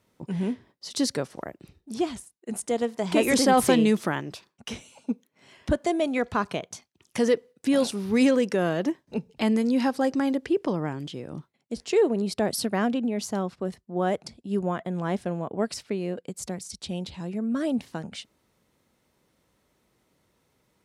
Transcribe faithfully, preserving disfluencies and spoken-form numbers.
Mm-hmm. So just go for it. Yes. Instead of the hesitancy. Get yourself a new friend. Put them in your pocket. Because it feels really good. And then you have like-minded people around you. It's true. When you start surrounding yourself with what you want in life and what works for you, it starts to change how your mind functions.